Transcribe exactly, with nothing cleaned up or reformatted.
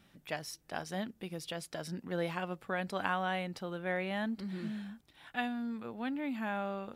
Jess doesn't, because Jess doesn't really have a parental ally until the very end. Mm-hmm. I'm wondering how